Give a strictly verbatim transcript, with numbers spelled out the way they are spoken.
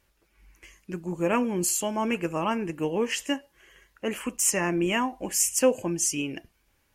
Deg ugraw n Ṣṣumam i yeḍran deg ɣuct alef u ttɛemya u setta u xemsin.